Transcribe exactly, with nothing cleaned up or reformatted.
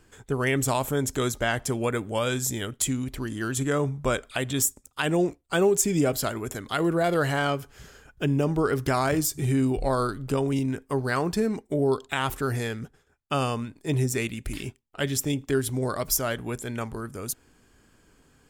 the Rams offense goes back to what it was, you know, two, three years ago. But I just, I don't, I don't see the upside with him. I would rather have a number of guys who are going around him or after him um, in his A D P. I just think there's more upside with a number of those.